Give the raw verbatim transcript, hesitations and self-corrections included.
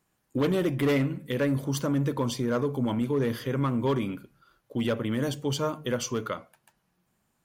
Werner Green era injustamente considerado como amigo de Hermann Göring, cuya primera esposa era sueca.